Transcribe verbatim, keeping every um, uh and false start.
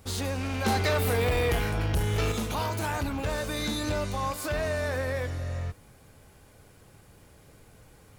Un café, en train de me réveiller le pensée.